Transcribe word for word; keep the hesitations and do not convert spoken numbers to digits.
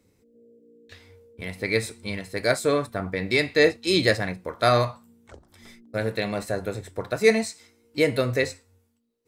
Y en este caso, y en este caso están pendientes y ya se han exportado. Por eso tenemos estas dos exportaciones. Y entonces